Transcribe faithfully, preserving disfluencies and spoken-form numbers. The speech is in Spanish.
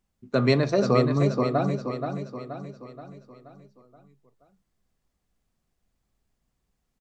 También es eso, es muy importante.